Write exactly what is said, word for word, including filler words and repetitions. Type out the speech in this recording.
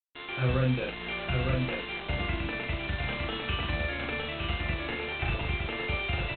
Horrendous. Horrendous.